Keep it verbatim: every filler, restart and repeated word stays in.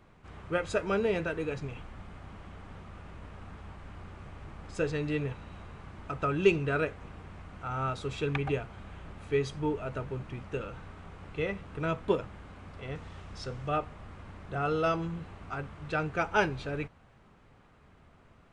Website mana yang tak ada kat sini? Search engine ni, atau link direct uh, social media, Facebook ataupun Twitter. Okay, kenapa? Yeah. Sebab dalam jangkaan syarikat